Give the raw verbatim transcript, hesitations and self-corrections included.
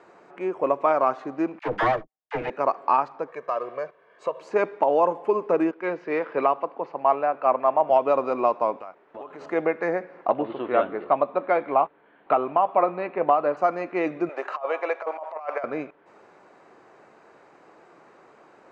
कि खुलफाए राशिदीन के बाद लेकर आज तक की तारीख में सबसे पावरफुल तरीके से खिलाफत को संभालने का कारनामा मुआविया रज़ियल्लाहु ताला है। वो किसके बेटे हैं? अबू सुफियान के। इसका मतलब क्या निकला? कलमा पढ़ने के बाद ऐसा नहीं कि एक दिन दिखावे के लिए कलमा पढ़ा गया, नहीं।